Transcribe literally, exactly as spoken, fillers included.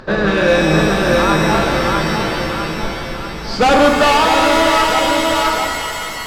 सरदार